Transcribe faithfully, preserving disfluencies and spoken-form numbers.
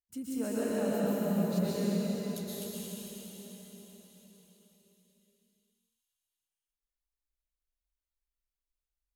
títí ọlọ́lá òfin ìṣẹ̀lẹ̀.